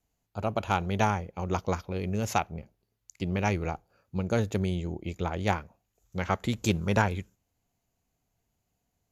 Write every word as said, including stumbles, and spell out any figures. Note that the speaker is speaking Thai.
รับประทานไม่ได้เอาหลักๆเลยเนื้อสัตว์เนี่ยกินไม่ได้อยู่ละมันก็จะมีอยู่อีกหลายอย่างนะครับที่กินไม่ได้